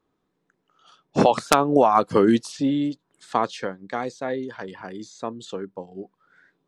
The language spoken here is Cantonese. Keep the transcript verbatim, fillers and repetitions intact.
學生話佢知發祥街西係喺深水埗